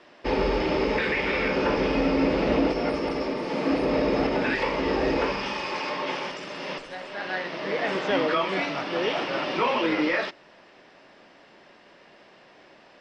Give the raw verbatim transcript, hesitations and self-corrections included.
Normally the S